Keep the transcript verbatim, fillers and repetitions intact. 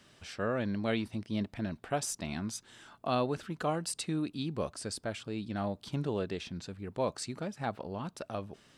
and where you think the independent press stands uh, with regards to ebooks, especially, you know, Kindle editions of your books. You guys have lots of